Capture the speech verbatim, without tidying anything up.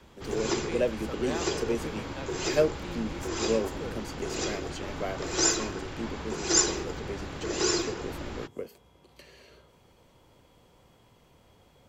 to whatever you believe in, to basically help you grow when it comes to your surroundings, your environment, your family, people, business, to basically try to work with and work with.